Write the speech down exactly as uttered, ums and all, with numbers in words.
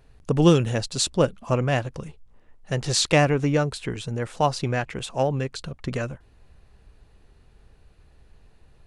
The balloon has to split automatically, and to scatter the youngsters and their flossy mattress all mixed up together.